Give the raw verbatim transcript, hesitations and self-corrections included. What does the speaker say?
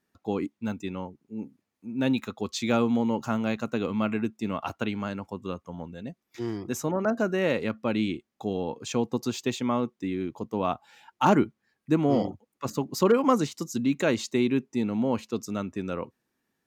こうなんていうの何かこう違うもの考え方が生まれるっていうのは当たり前のことだと思うんだよね、うん、でその中でやっぱりこう衝突してしまうっていうことはある。でも、うん、そ, それをまず一つ理解しているっていうのも一つなんていうんだろう